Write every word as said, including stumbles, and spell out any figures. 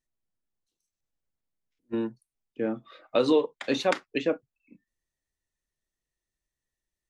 Mhm. Ja, also ich habe ich habe